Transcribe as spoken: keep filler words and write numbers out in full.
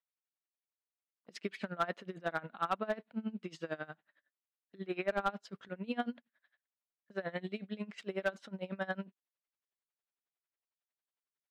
Es gibt schon Leute, die daran arbeiten, diese Lehrer zu klonieren, seinen Lieblingslehrer zu nehmen